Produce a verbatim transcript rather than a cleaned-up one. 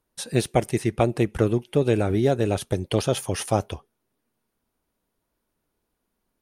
Es participante y producto de la vía de las pentosas fosfato.